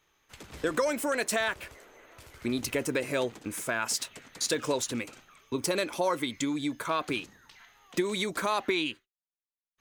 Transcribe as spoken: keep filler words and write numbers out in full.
They're going for an attack! We need to get to the hill, and fast. Stay close to me. Lieutenant Harvey, do you copy? Do you copy?